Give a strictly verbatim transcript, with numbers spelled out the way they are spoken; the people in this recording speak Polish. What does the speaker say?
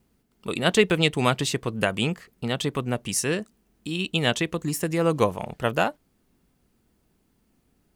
Bo inaczej pewnie tłumaczy się pod dubbing, inaczej pod napisy i inaczej pod listę dialogową, prawda?